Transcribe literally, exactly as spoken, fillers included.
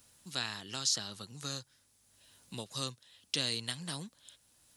và lo sợ vẩn vơ. Một hôm, trời nắng nóng,